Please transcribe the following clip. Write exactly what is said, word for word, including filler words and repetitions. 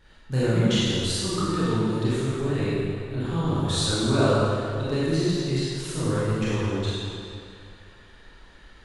They are introduced, look at it all in a different way, and harmonise so well that their visit is thorough enjoyment.